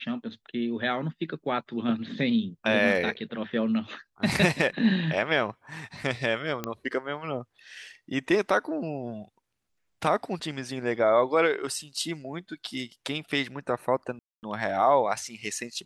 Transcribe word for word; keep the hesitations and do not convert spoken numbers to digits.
Champions, porque o Real não fica quatro anos sem levantar É, aqui troféu, não. é mesmo. É mesmo, não fica mesmo não. E tem, tá com tá com um timezinho legal. Agora eu senti muito que quem fez muita falta no Real, assim, recentemente